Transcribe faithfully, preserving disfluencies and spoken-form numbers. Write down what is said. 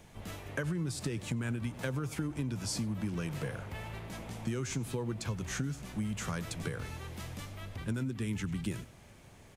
Every mistake humanity ever threw into the sea would be laid bare. The ocean floor would tell the truth we tried to bury. And then the danger began.